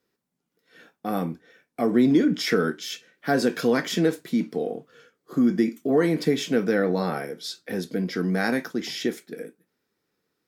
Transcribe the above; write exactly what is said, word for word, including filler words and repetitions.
Um, a renewed church has a collection of people who the orientation of their lives has been dramatically shifted